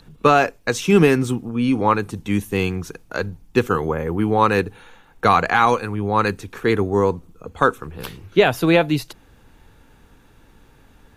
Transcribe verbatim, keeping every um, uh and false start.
But as humans, we wanted to do things a different way. We wanted God out, and we wanted to create a world apart from him. Yeah, so we have these... T-